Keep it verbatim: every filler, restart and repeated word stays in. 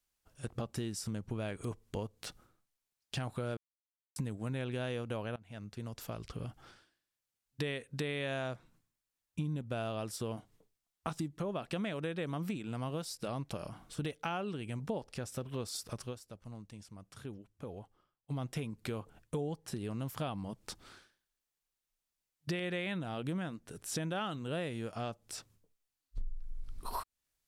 ett parti som är på väg uppåt kanske snor en del grejer, och det har redan hänt vid något fall, tror jag. Det, det innebär alltså att vi påverkar mer, och det är det man vill när man röstar, antar jag. Så det är aldrig en bortkastad röst att rösta på någonting som man tror på, om man tänker årtionden framåt. Det är det ena argumentet. Sen det andra är ju att